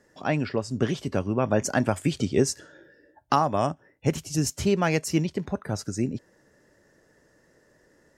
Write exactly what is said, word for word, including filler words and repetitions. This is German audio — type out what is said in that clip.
eingeschlossen, berichtet darüber, weil es einfach wichtig ist. Aber hätte ich dieses Thema jetzt hier nicht im Podcast gesehen, ich